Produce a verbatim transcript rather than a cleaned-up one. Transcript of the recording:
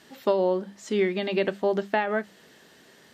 fold. So you're gonna get a fold of fabric